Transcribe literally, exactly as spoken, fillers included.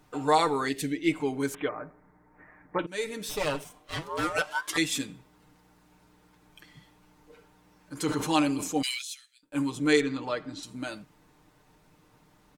robbery to be equal with God, but made himself a reputation and took upon him the form of a servant and was made in the likeness of men.